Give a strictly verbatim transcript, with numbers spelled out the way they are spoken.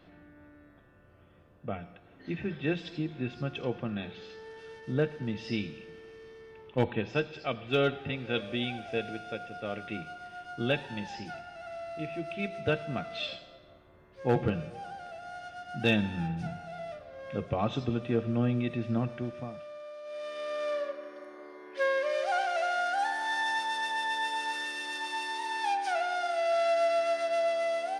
But if you just keep this much openness, let me see. Okay, such absurd things are being said with such authority, let me see. If you keep that much open, then the possibility of knowing it is not too far.